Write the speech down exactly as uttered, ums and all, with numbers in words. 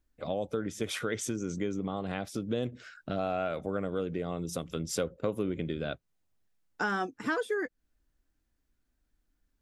all thirty-six races as good as the mile and a half has been, uh, we're going to really be on to something. So hopefully we can do that. Um, how's your